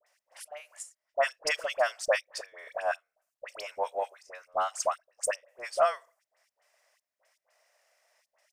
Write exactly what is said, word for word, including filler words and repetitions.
snakes. And it definitely comes back to, um, again, what, what we said in the last one, is that there's no